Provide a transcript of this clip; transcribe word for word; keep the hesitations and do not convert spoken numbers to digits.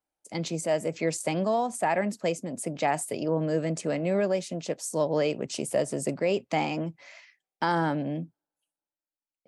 And she says, if you're single, Saturn's placement suggests that you will move into a new relationship slowly, which she says is a great thing. Um,